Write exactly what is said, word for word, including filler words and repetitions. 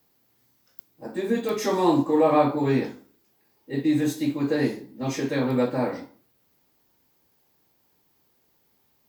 Tu veux tot chomant qu'on l'aura à courir, et puis veux-tu côté dans ce terre de battage.